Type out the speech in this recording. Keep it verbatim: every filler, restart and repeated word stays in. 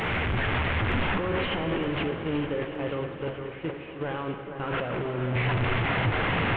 Both champions retained their titles with a six-round knockout win.